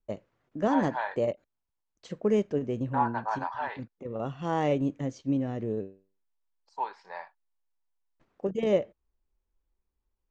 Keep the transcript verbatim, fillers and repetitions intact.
えガーナっはいはい。てチョコレートで日ガーナ、ガーナ、本人にはい。とっては、はい、に馴染みのある。そうですね。ここで、